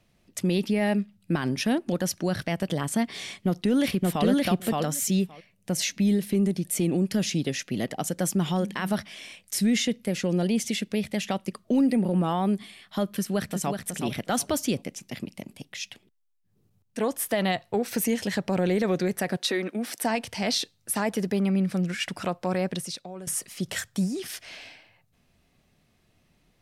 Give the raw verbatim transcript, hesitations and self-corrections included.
Die Medienmenschen, die das Buch werden lesen, natürlich in die Falle tappen, dass sie das Spiel finden, die zehn Unterschiede spielen. Also dass man halt einfach zwischen der journalistischen Berichterstattung und dem Roman halt versucht, das abzugleichen. Das passiert jetzt natürlich mit dem Text. Trotz diesen offensichtlichen Parallelen, die du jetzt auch schön aufgezeigt hast, sagt ja Benjamin von Stuckrad-Barre, das ist alles fiktiv.